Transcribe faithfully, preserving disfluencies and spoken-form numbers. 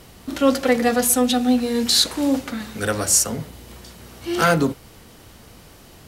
Pronto pra gravação de amanhã, desculpa. Gravação? É. Ah, do...